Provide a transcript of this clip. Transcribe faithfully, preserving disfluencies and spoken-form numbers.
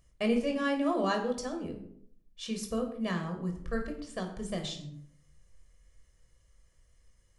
Anything I know, I will tell you. She spoke now with perfect self-possession.